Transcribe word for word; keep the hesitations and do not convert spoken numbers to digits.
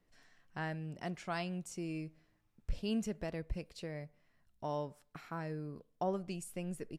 um, and trying to paint a better picture of how all of these things that we